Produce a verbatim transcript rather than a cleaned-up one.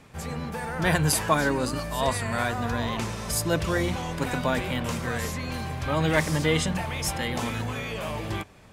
Man, the Spider was an awesome ride in the rain. Slippery, but the bike handled great. My only recommendation, stay on it.